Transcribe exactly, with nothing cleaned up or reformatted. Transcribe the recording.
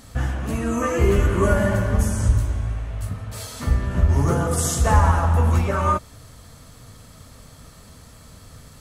Rough stop, but we are